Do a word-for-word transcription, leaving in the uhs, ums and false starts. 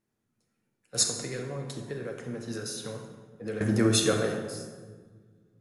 Elles sont également équipées de la climatisation et de la vidéosurveillance.